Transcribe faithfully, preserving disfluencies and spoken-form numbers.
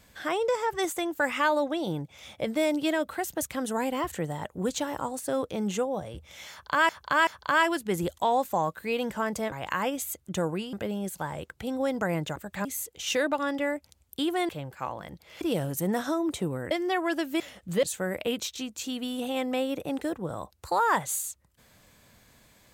kind of have this thing for Halloween. And then, you know, Christmas comes right after that, which I also enjoy. I I, I was busy all fall creating content for Ice, Doree, companies like Penguin Brand Jar for Surebonder, even came calling. Videos in the home tour. Then there were the videos for H G T V, Handmade, and Goodwill. Plus,